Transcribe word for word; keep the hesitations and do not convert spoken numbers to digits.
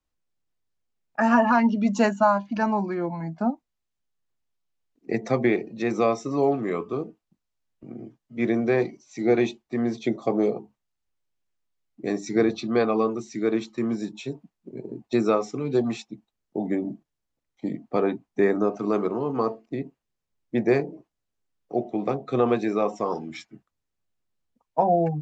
Herhangi bir ceza falan oluyor muydu? E tabii cezasız olmuyordu. Birinde sigara içtiğimiz için kamu, yani sigara içilmeyen alanda sigara içtiğimiz için e, cezasını ödemiştik. O günkü para değerini hatırlamıyorum ama maddi. Bir de okuldan kınama cezası almıştık. Oo.